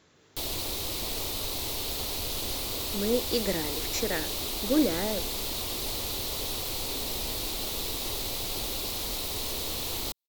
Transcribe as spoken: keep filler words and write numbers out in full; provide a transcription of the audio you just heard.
Мы играли вчера, гуляют.